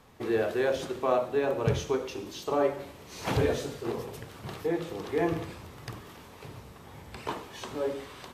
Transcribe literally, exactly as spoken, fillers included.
There, there's the part there where I switch and strike. There's the throw. Okay, so again, strike.